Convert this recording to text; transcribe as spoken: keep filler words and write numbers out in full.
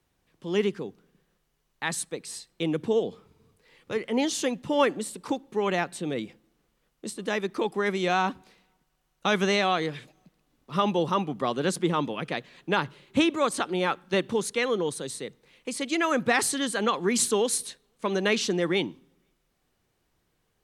political aspects in Nepal. But an interesting point Mister Cook brought out to me. Mister David Cook, wherever you are, over there, oh, humble, humble brother, just be humble. Okay, no, he brought something out that Paul Scanlon also said. He said, you know, ambassadors are not resourced from the nation they're in.